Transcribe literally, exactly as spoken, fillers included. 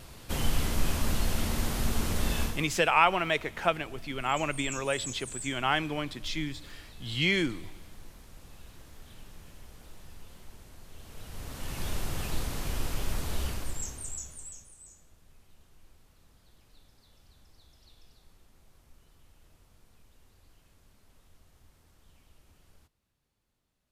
And he said, I want to make a covenant with you, and I want to be in relationship with you, and I'm going to choose you.